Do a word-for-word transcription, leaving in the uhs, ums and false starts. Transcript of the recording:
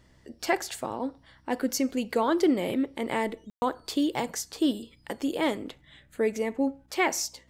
text file, I could simply go on to name and add .txt at the end. For example, test.